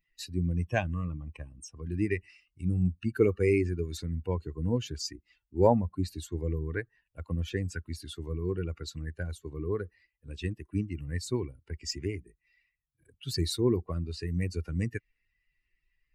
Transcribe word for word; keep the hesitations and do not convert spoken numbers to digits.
di umanità, non alla mancanza. Voglio dire, in un piccolo paese dove sono in pochi a conoscersi, l'uomo acquista il suo valore, la conoscenza acquista il suo valore, la personalità il suo valore, e la gente quindi non è sola, perché si vede. Tu sei solo quando sei in mezzo a talmente